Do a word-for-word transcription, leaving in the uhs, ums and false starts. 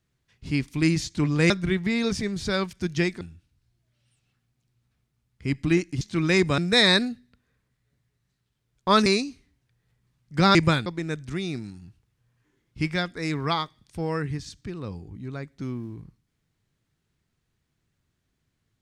He flees to Laban. God reveals himself to Jacob. He flees to Laban. And then, on a God in a dream, he got a rock for his pillow. You like to